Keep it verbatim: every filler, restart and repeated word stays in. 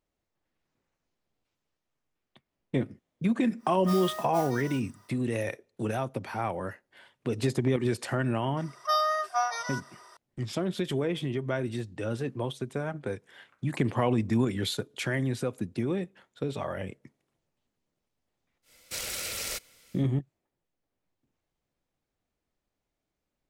Yeah. You can almost already do that without the power, but just to be able to just turn it on, like in certain situations, your body just does it most of the time, but you can probably do it yourself, train yourself to do it, so it's all right. Hmm.